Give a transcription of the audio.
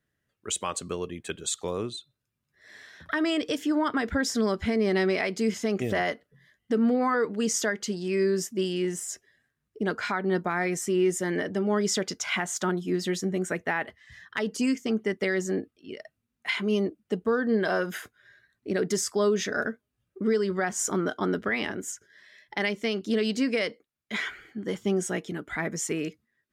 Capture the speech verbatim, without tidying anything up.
responsibility to disclose? I mean, if you want my personal opinion, I mean, I do think yeah. that the more we start to use these, you know, cognitive biases, and the more you start to test on users and things like that, I do think that there isn't, I mean, the burden of, you know, disclosure really rests on the, on the brands. And I think, you know, you do get the things like, you know, privacy